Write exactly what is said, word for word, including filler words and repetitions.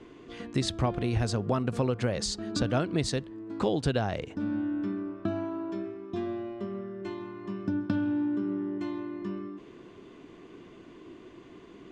This property has a wonderful address, so don't miss it. Call today.